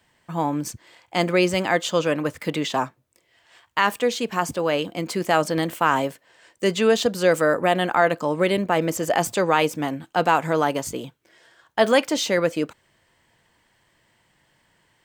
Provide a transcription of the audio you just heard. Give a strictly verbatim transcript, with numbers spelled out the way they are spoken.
homes and raising our children with Kedusha. After she passed away in two thousand five, the Jewish Observer ran an article written by Missus Esther Reisman about her legacy. I'd like to share with you